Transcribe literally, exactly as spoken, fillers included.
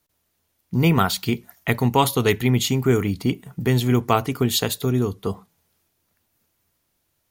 Nei maschi è composto dai primi cinque uriti ben sviluppati col sesto ridotto.